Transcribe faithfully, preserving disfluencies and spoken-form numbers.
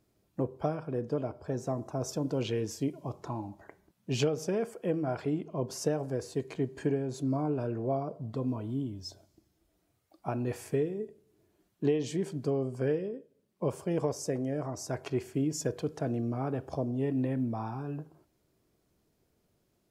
nous parle de la présentation de Jésus au temple. Joseph et Marie observent scrupuleusement la loi de Moïse. En effet, les Juifs devaient offrir au Seigneur en sacrifice tout animal et premier-né mâle